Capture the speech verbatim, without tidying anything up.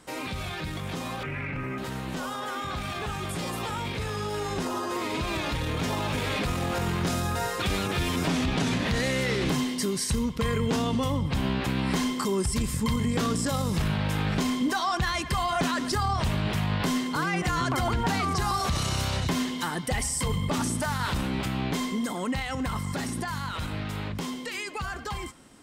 Tu superuomo, così furioso, non hai coraggio, hai dato il peggio, adesso basta, non è una festa.